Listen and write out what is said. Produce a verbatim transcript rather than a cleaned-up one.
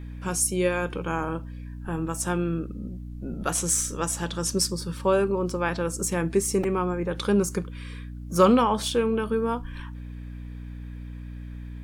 passiert oder ähm, was haben, was ist, was hat Rassismus für Folgen und so weiter. Das ist ja ein bisschen immer mal wieder drin. Es gibt Sonderausstellungen darüber.